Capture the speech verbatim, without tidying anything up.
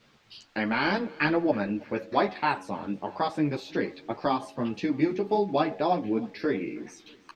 A man and a woman with white hats on are crossing the street across from two beautiful white dogwood trees.